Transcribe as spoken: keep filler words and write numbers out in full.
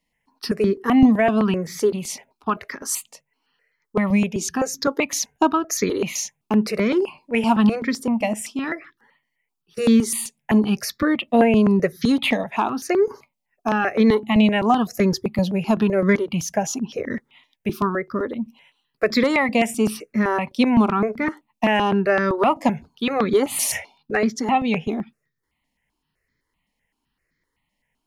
to the Unraveling Cities podcast, where we discuss topics about cities. And today we have an interesting guest here. He's an expert in the future of housing uh, in a, and in a lot of things, because we have been already discussing here before recording. But today our guest is uh, Kimmo Ranka, and uh, welcome, Kimmo. Yes, nice to have you here.